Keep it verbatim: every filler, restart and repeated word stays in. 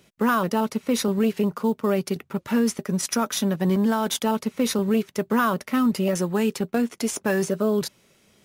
Broward Artificial Reef Incorporated proposed the construction of an enlarged artificial reef to Broward County as a way to both dispose of old